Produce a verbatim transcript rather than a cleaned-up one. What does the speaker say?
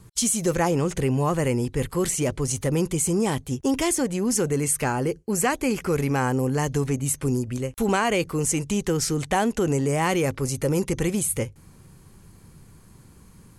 Ci si dovrà inoltre muovere nei percorsi appositamente segnati. In caso di uso delle scale, usate il corrimano là dove disponibile. Fumare è consentito soltanto nelle aree appositamente previste.